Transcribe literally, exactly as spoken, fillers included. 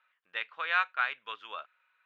দেখয়া kite বজোৱা